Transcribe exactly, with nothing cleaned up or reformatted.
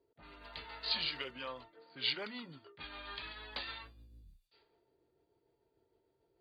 Si j'y vais bien, c'est j'y vais mine.